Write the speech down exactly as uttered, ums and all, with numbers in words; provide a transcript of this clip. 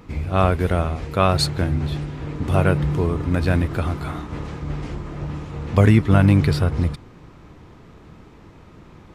आगरा, कासगंज, भरतपुर, न जाने कहाँ कहाँ बड़ी प्लानिंग के साथ निकले।